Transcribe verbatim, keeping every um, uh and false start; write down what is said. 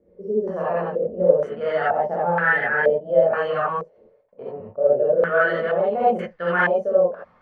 Ellos sacan luego se queda la Pachamama, la Madre Tierra, digamos, eh, con el otro rol de Latinoamérica y se toma eso